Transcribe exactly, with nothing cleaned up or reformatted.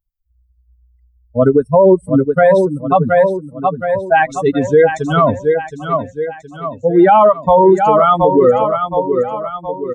or to withhold from the press and the public the facts they deserve to know. For we are opposed around the world